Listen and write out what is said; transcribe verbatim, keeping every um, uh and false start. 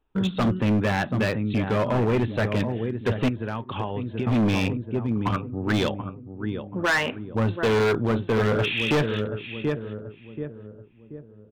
or something that, something that you that go, oh, wait a second, go, oh, wait a the second. things that alcohol is giving me giving me aren't real. Aren't real. Right. Was right. there was there a shift? A shift?